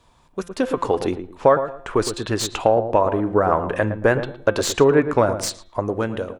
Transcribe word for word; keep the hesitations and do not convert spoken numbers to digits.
With difficulty, Clark twisted his tall body round and bent a distorted glance on the window.